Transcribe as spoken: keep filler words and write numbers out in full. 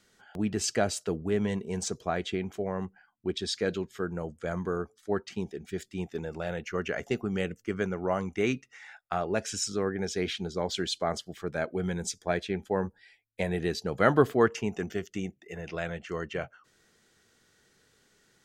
We discussed the Women in Supply Chain Forum, which is scheduled for November fourteenth and fifteenth in Atlanta, Georgia. I think we may have given the wrong date. Uh, Lexus's organization is also responsible for that Women in Supply Chain Forum, and it is November fourteenth and fifteenth in Atlanta, Georgia.